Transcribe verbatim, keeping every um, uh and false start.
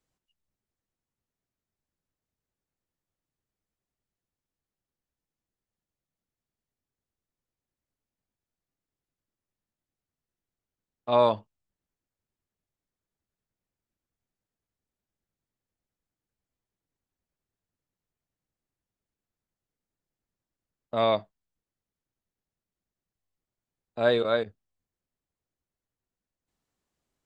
اه. اه. ايوه ايوه.